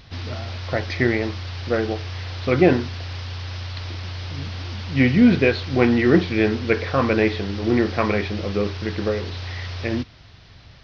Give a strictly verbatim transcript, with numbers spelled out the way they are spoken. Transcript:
uh, criterion variable. So again, you use this when you're interested in the combination, the linear combination of those predictor variables. And